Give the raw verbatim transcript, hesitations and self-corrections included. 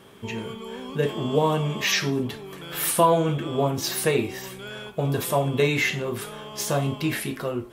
that one should found one's faith on the foundation of scientific